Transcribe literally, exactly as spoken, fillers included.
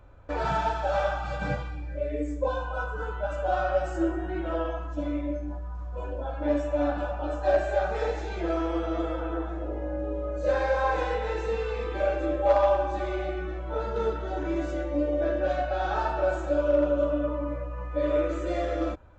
Uma festa abastece a região, gera energia de fonte, quando o turístico completa a atração.